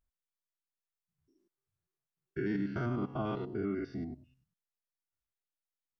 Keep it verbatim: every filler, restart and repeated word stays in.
Hey, I'm a part of everything.